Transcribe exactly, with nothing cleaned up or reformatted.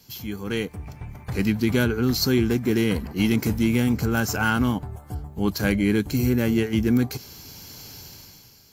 shii hore kadib dagaal culus ay la galeen ciidanka deegaanka Laascaano oo taageero ka helaya ciidamada